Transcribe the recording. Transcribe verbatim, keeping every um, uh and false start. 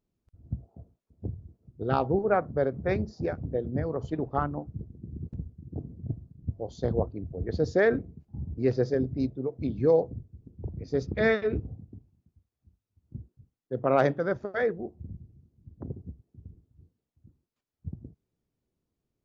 La dura advertencia del neurocirujano José Joaquín Puello. Ese es él y ese es el título. Y yo, ese es él. Que para la gente de Facebook,